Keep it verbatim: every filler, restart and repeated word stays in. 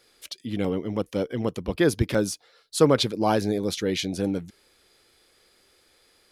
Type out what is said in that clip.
you know, in, in what the in what the book is, because so much of it lies in the illustrations and the